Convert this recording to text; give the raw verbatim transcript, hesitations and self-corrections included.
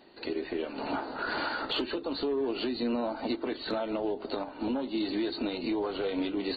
референдума. С учетом своего жизненного и профессионального опыта, многие известные и уважаемые люди